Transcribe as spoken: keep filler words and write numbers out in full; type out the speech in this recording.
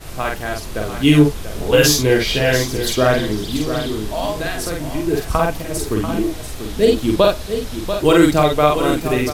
podcast about you, listeners, sharing, subscribing, reviewing, all that. So I can do this podcast for you. Thank you. But what do we talk about on today's